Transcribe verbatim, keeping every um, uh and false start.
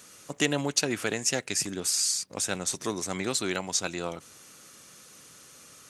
No tiene mucha diferencia que si los, o sea, nosotros los amigos hubiéramos salido a